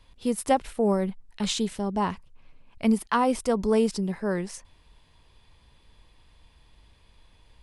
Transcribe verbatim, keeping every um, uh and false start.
He had stepped forward as she fell back, and his eyes still blazed into hers.